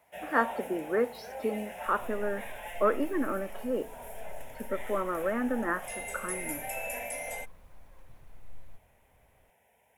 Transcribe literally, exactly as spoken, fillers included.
You have to be rich, skinny, popular, or even own a cape to perform a random act of kindness.